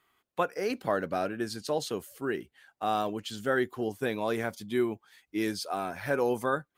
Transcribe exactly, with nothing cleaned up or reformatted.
But a part about it is it's also free, uh, which is a very cool thing. All you have to do is uh, head over